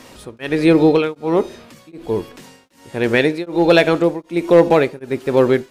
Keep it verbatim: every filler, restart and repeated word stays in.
So manage your গুগলের উপর click করুন। এখানে ম্যানেজ ইওর গুগল অ্যাকাউন্টের উপর ক্লিক করার পর এখানে দেখতে পারবেন